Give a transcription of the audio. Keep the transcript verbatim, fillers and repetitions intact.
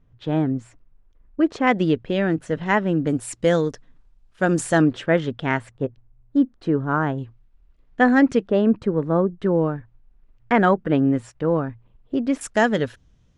gems, which had the appearance of having been spilled from some treasure casket heaped too high. The hunter came to a low door, and opening this door, he discovered a